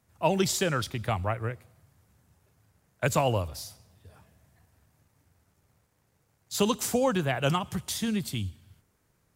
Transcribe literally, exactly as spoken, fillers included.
Only sinners can come, right, Rick? That's all of us. Yeah. So look forward to that, an opportunity